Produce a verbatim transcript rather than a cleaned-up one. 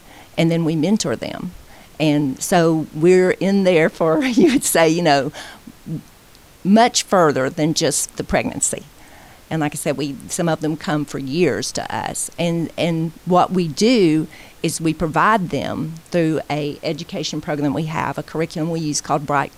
and then we mentor them. And so we're in there for, you would say, you know, much further than just the pregnancy. And like I said, we some of them come for years to us. And and what we do is we provide them through a education program we have, a curriculum we use called Bright